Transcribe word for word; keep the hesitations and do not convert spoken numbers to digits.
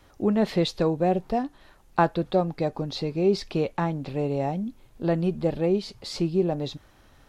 Una festa oberta a tothom que aconsegueix que, any rere any, la nit de Reis sigui la més